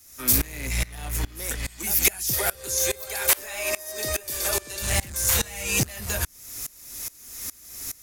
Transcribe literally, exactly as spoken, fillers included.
We've got struggles, we've got pain, we've been held the land slain and the